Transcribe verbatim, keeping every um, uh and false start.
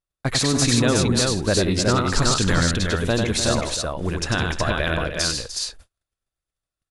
Excellency knows that it is not customary to defend yourself when attacked by bandits.